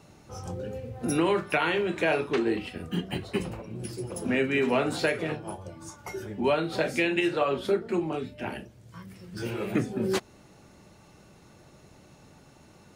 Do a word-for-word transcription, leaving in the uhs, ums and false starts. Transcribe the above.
No time calculation. Maybe one second. One second is also too much time.